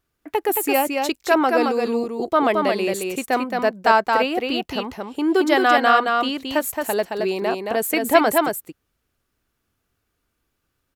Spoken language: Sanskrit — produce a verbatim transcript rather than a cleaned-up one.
कर्णाटकस्य चिक्कमगलूरु उपमण्डले स्थितं दत्तात्रेयपीठं हिन्दुजनानां तीर्थस्थलत्वेन प्रसिद्धमस्ति।